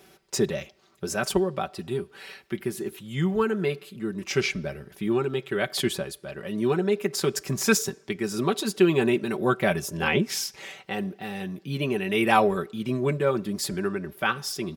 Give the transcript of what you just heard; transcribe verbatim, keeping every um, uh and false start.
today. Because that's what we're about to do. Because if you want to make your nutrition better, if you want to make your exercise better, and you want to make it so it's consistent, because as much as doing an eight-minute workout is nice, and, and eating in an eight-hour eating window and doing some intermittent fasting and